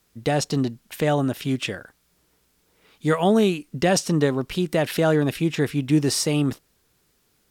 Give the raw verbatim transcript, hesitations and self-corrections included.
destined to fail in the future. You're only destined to repeat that failure in the future if you do the same.